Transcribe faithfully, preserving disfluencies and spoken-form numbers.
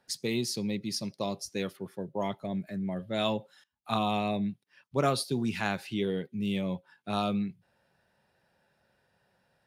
space. So maybe some thoughts there for for Broadcom and Marvell. Um, what else do we have here, Neo? Um,